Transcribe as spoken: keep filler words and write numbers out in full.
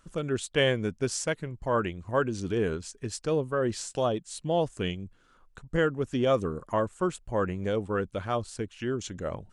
Understand that this second parting, hard as it is, is still a very slight, small thing compared with the other, our first parting over at the house six years ago.